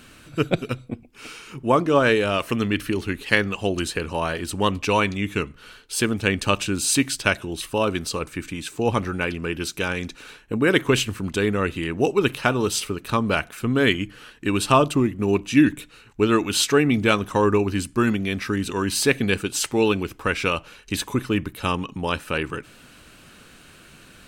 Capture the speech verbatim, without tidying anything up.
One guy uh, from the midfield who can hold his head high is one Jai Newcomb. seventeen touches, six tackles, five inside fifties, four hundred eighty metres gained. And we had a question from Dino here. What were the catalysts for the comeback? For me, it was hard to ignore Duke. Whether it was streaming down the corridor with his booming entries or his second effort spoiling with pressure, he's quickly become my favourite.